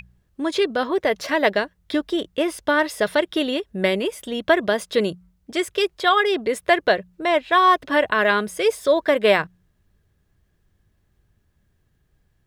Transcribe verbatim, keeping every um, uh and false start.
मुझे बहुत अच्छा लगा क्योंकि इस बार सफर के लिए मैंने स्लीपर बस चुनी, जिसके चौड़े बिस्तर पर मैं रात भर आराम से सो कर गया।